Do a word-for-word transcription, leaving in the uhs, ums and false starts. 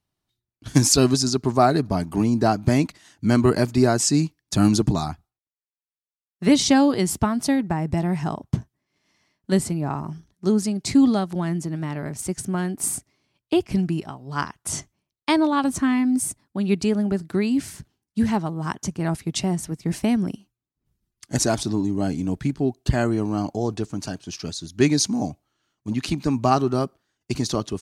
Services are provided by Green Dot Bank, member F D I C. Terms apply. This show is sponsored by BetterHelp. Listen, y'all, losing two loved ones in a matter of six months, it can be a lot. And a lot of times when you're dealing with grief, you have a lot to get off your chest with your family. That's absolutely right. You know, people carry around all different types of stresses, big and small. When you keep them bottled up, it can start to